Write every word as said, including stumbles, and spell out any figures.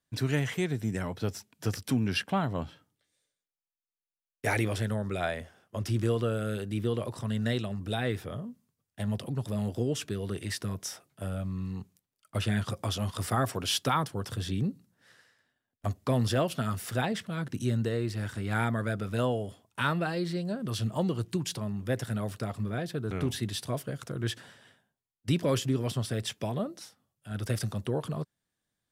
En hoe reageerde die daarop dat, dat het toen dus klaar was? Ja, die was enorm blij. Want die wilde, die wilde ook gewoon in Nederland blijven. En wat ook nog wel een rol speelde is dat um, als jij een, als een gevaar voor de staat wordt gezien, dan kan zelfs na een vrijspraak de I N D zeggen, ja, maar we hebben wel aanwijzingen. Dat is een andere toets dan wettig en overtuigend bewijs. Hè, de ja. toets die de strafrechter. Dus die procedure was nog steeds spannend. Uh, dat heeft een kantoorgenoot.